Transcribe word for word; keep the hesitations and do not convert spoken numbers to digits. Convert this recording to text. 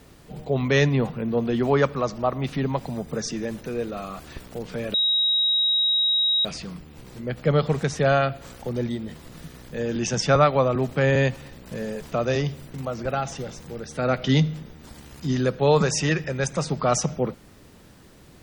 convenio en donde yo voy a plasmar mi firma como presidente de la confederación. Qué mejor que sea con el I N E. Eh, licenciada Guadalupe eh, Tadei, más gracias por estar aquí. Y le puedo decir, en esta su casa, porque